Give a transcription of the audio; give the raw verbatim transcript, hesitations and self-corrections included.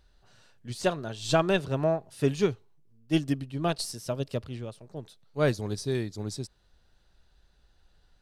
Lucerne n'a jamais vraiment fait le jeu. Dès le début du match, c'est Servette qui a pris le jeu à son compte. Ouais, ils ont laissé, ils ont laissé